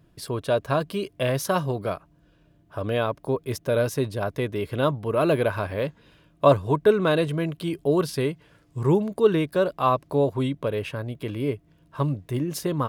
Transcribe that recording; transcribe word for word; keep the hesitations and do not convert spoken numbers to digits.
सोचा था कि ऐसा होगा। हमें आपको इस तरह से जाते देखना बुरा लग रहा है और होटल मैनेजमेंट की ओर से रूम को लेकर आपको हुई परेशानी के लिए हम दिल से मा